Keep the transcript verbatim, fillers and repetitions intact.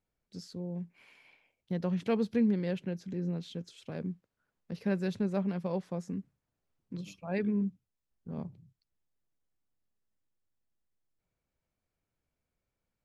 Das ist so. Ja, doch, ich glaube, es bringt mir mehr, schnell zu lesen, als schnell zu schreiben. Weil ich kann halt sehr schnell Sachen einfach auffassen. Und so schreiben, ja.